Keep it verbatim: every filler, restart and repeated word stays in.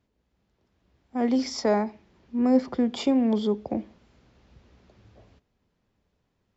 алиса мы включи музыку